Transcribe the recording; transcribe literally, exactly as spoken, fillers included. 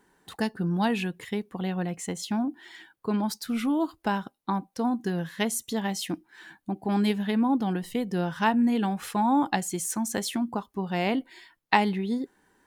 en tout cas que moi je crée pour les relaxations, commence toujours par un temps de respiration. Donc on est vraiment dans le fait de ramener l'enfant à ses sensations corporelles, à lui,